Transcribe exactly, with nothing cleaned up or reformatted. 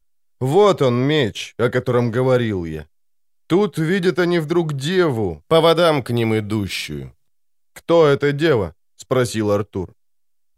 Вот он, меч, о котором говорил я. Тут видят они вдруг деву, по водам к ним идущую. «Кто эта дева?» — спросил Артур.